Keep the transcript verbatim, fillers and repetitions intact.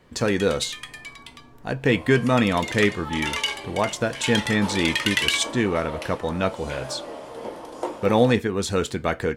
I'll tell you this. I'd pay good money on pay-per-view to watch that chimpanzee beat the stew out of a couple of knuckleheads. But only if it was hosted by Coach